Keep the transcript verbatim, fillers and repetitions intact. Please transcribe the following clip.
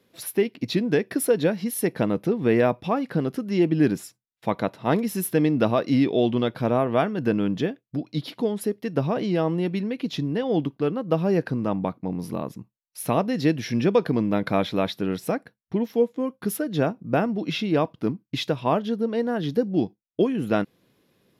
Stake için de kısaca hisse kanıtı veya pay kanıtı diyebiliriz. Fakat hangi sistemin daha iyi olduğuna karar vermeden önce bu iki konsepti daha iyi anlayabilmek için ne olduklarına daha yakından bakmamız lazım. Sadece düşünce bakımından karşılaştırırsak, Proof of Work kısaca ben bu işi yaptım, işte harcadığım enerji de bu. O yüzden